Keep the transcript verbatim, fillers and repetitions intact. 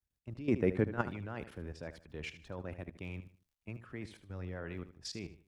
Indeed, they could not unite for this expedition till they had gained increased familiarity with the sea.